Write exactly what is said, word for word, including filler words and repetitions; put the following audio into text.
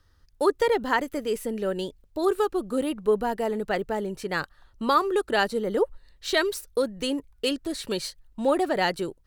ఉత్తర భారతదేశంలోని పూర్వపు ఘురిడ్ భూభాగాలను పరిపాలించిన మామ్లుక్ రాజులలో షమ్స్ ఉద్ దిన్ ఇల్తుట్మిష్ మూడవ రాజు.